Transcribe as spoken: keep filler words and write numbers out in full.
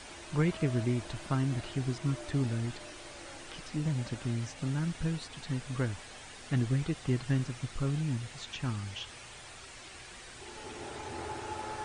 Greatly relieved to find that he was not too late, Kitty leant against the lamp-post to take breath, and waited the advent of the pony and his charge.